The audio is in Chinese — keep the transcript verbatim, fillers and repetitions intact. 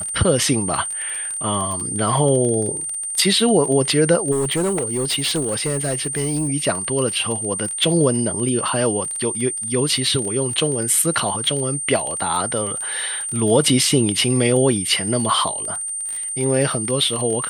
特性吧，啊、嗯，然后其实我我觉得，我觉得我尤其是我现在在这边英语讲多了之后，我的中文能力，还有我尤尤尤其是我用中文思考和中文表达的逻辑性，已经没有我以前那么好了。因为很多时候我可